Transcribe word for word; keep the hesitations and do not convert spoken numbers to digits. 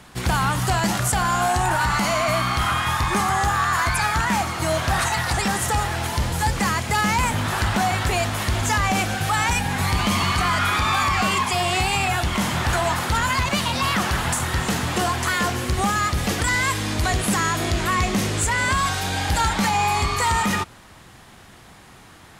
ต่างกันเท่าไรรู้ว่าใจอยู่ใกล้อยู่สุขขนาดไหนไม่ผิดใจไว้กันไม่เจียมตัวมองอะไรไม่เห็นแล้วตัวคำว่ารักมันสั่งให้ฉันต้องเป็นเธอ